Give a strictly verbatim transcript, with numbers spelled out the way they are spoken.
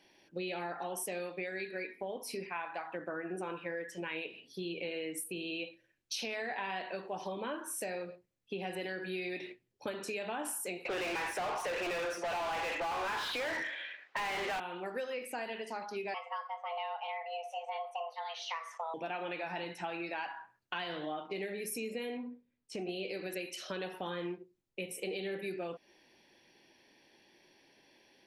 We are also very grateful to have Doctor Burns on here tonight. He is the chair at Oklahoma, so he has interviewed plenty of us, including myself, so he knows what all I did wrong last year. And um, we're really excited to talk to you guys about this. I know interview season seems really stressful, but I want to go ahead and tell you that I loved interview season. To me, it was a ton of fun. It's an interview both